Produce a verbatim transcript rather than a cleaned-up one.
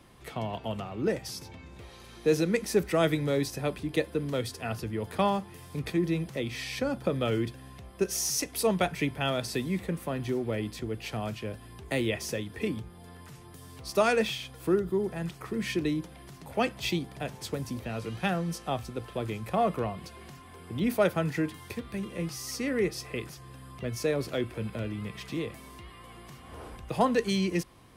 car on our list. There's a mix of driving modes to help you get the most out of your car, including a Sherpa mode that sips on battery power so you can find your way to a charger ASAP. Stylish, frugal and crucially quite cheap at twenty thousand pounds after the plug-in car grant, the new five hundred could be a serious hit when sales open early next year. The Honda E is